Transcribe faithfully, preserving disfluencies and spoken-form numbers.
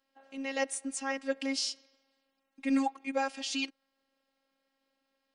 in der letzten Zeit wirklich genug über verschiedene